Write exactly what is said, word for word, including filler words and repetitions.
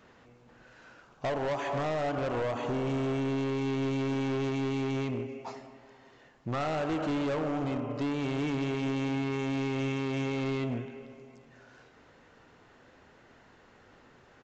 الرحمن الرحيم مالك يوم الدين